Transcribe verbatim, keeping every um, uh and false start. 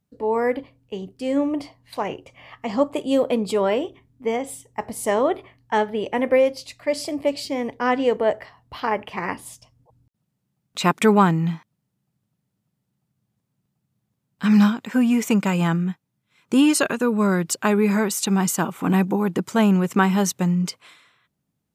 Board a doomed flight. I hope that you enjoy this episode of the Unabridged Christian Fiction Audiobook Podcast. Chapter one. I'm not who you think I am. These are the words I rehearse to myself when I board the plane with my husband.